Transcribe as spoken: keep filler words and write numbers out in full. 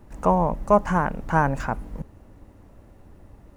ก็ก็ทานทานครับ